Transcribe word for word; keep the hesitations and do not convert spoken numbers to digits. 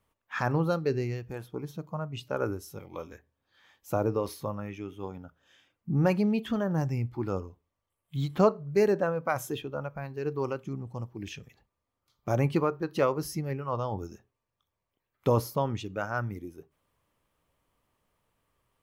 هنوزم بدهی پرسپولیس فکر کنم بیشتر از استقلاله سر داستانای جزو و اینا. مگه میتونه نده این پولا رو؟ تا بره دم بسته شدن پنجره دولت جور میکنه پولشو میده، برای اینکه باید بیاد جواب سی میلیون آدمو بده. داستان میشه، به هم میریزه.